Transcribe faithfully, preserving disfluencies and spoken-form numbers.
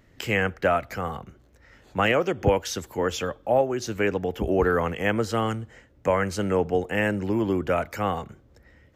camp dot com. My other books, of course, are always available to order on Amazon, Barnes and Noble, and Lulu dot com.